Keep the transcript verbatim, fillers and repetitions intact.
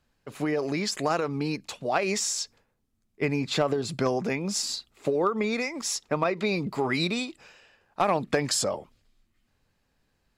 if we at least let them meet twice in each other's buildings, four meetings? Am I being greedy? I don't think so.